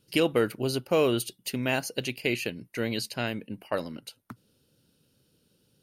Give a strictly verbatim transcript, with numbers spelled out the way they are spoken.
Gilbert was opposed to mass education during his time in Parliament.